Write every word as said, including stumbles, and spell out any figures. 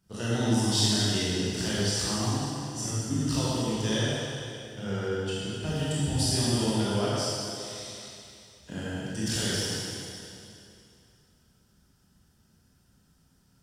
vraiment dans un schéma qui est très restreint, c'est ultra autoritaire, euh, tu ne peux pas du tout penser en dehors de la boîte, euh, t'es très restreint.